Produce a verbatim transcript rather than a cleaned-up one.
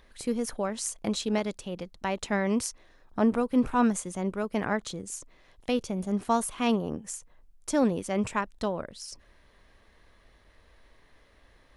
to his horse, and she meditated, by turns, on broken promises and broken arches, phaetons and false hangings, tilneys and trap doors.